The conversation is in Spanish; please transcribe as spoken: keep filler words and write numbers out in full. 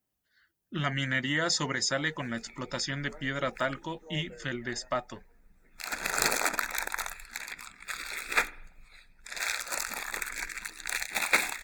La minería sobresale con la explotación de piedra talco y feldespato.